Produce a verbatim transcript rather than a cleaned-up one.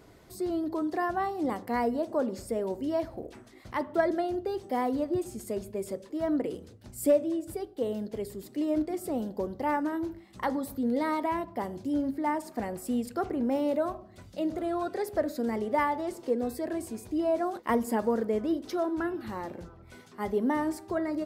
Se encontraba en la calle Coliseo Viejo, actualmente calle dieciséis de septiembre. Se dice que entre sus clientes se encontraban Agustín Lara, Cantinflas, Francisco primero, entre otras personalidades que no se resistieron al sabor de dicho manjar. Además, con la